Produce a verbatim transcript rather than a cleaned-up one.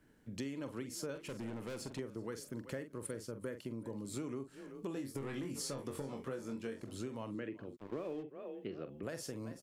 Dean of Research at the University of the Western Cape, Professor Bheki Mngomezulu, believes the release of the former President Jacob Zuma on medical parole is a blessing